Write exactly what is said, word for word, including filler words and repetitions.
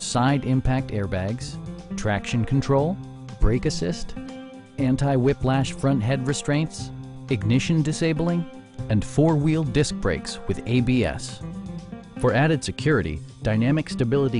side impact airbags, traction control, brake assist, anti-whiplash front head restraints, ignition disabling, and four-wheel disc brakes with A B S. For added security, Dynamic Stability